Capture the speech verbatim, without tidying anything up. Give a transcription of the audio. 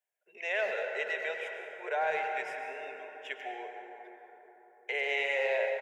nela elementos culturais desse mundo, tipo, é,